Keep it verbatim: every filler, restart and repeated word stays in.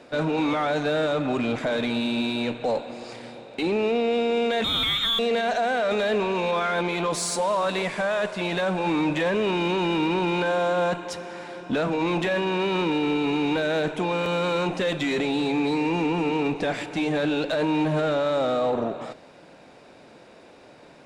لهم عذاب الحريق إن الذين آمنوا وعملوا الصالحات لهم جنات لهم جنات تجري من تحتها الأنهار